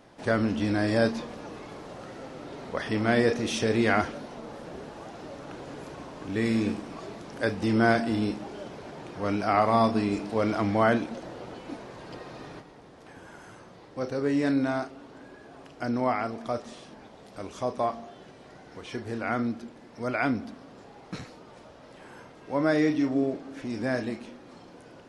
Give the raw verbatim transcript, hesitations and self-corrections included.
أحكام الجنايات وحماية الشريعة للدماء والأعراض والأموال، وتبينا أنواع القتل: الخطأ وشبه العمد والعمد، وما يجب في ذلك